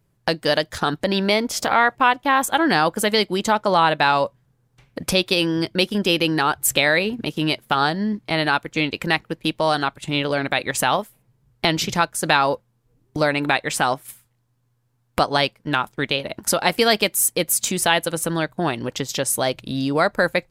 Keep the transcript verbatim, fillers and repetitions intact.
a good accompaniment to our podcast. I don't know, because I feel like we talk a lot about taking, making dating not scary, making it fun and an opportunity to connect with people, an opportunity to learn about yourself. And she talks about learning about yourself, but like not through dating. So I feel like it's it's two sides of a similar coin, which is just like, you are perfect